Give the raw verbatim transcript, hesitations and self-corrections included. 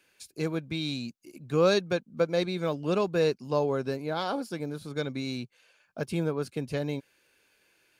it would be good, but but maybe even a little bit lower than, you know, I was thinking this was going to be a team that was contending